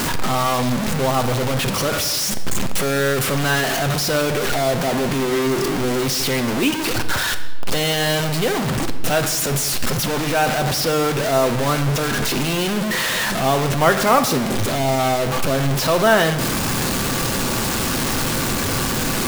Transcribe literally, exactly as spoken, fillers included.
Um, we'll have a whole bunch of clips for from that episode uh, that will be re- released during the week. And yeah, that's that's that's what we got. Episode uh, one thirteen uh, with Mark Thompson. Uh, but until then.